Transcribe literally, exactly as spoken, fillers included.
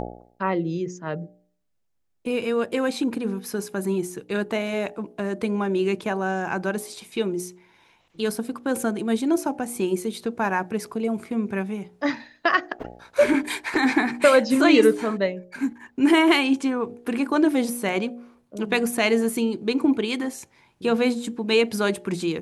tá ali, sabe? Eu, eu, eu acho incrível pessoas que fazem isso. Eu até eh, tenho uma amiga que ela adora assistir filmes. E eu só fico pensando, imagina só a paciência de tu parar pra escolher um filme pra ver. Eu Só admiro isso, também. né? E, tipo, porque quando eu vejo série, eu pego Uhum. séries assim, bem compridas, que eu vejo, tipo, meio episódio por dia.